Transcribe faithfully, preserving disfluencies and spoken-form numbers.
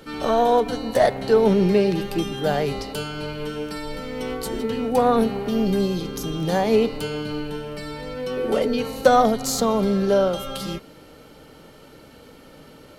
Oh, but that don't make it right to be wanting me tonight when your thoughts on love keep